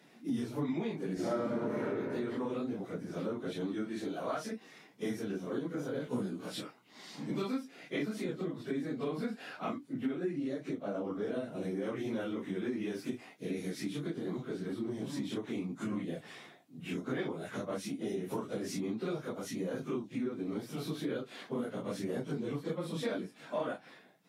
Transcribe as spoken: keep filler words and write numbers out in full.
Y eso fue muy interesante, porque realmente ellos logran democratizar la educación y ellos dicen la base es el desarrollo empresarial con educación. Entonces, eso es cierto lo que usted dice. Entonces, um, yo le diría que para volver a, a la idea original, lo que yo le diría es que el ejercicio que tenemos que hacer es un ejercicio que incluya, yo creo, el eh, fortalecimiento de las capacidades productivas de nuestra sociedad con la capacidad de entender los temas sociales. Ahora,